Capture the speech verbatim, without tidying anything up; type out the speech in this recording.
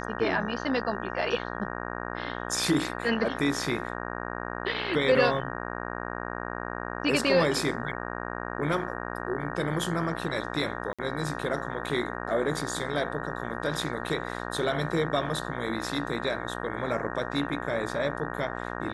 Así que a mí se me complicaría. Sí, a ti sí. Pero, Pero sí que es te como decir, una, un- tenemos una máquina del tiempo. No es ni siquiera como que haber existido en la época como tal, sino que solamente vamos como de visita y ya nos ponemos la ropa típica de esa época y